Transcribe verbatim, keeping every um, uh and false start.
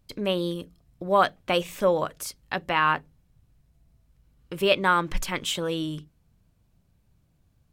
me what they thought about Vietnam potentially